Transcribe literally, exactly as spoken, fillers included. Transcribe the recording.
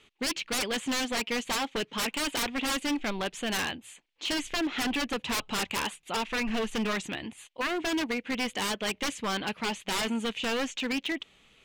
Reach great listeners like yourself with podcast advertising from Libsyn Ads. Choose from hundreds of top podcasts offering host endorsements, or run a reproduced ad like this one across thousands of shows to reach your